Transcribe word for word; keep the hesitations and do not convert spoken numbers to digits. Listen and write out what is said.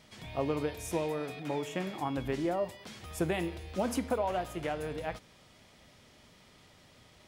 a little bit slower motion on the video. So then once you put all that together, the